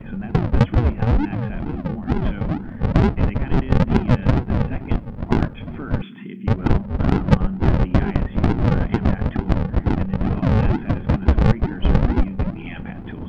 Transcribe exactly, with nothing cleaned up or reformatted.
So that's, that's really how MaxApp was born. So yeah, they kind of did the, uh, the second part first, if you will, um, on the I S U uh, AMPAT tool, and then developed that as kind of the precursor for using the AMPAT tool.